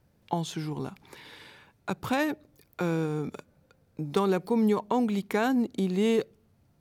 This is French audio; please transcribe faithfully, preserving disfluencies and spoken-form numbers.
en ce jour-là. Après, euh, dans la communion anglicane, il est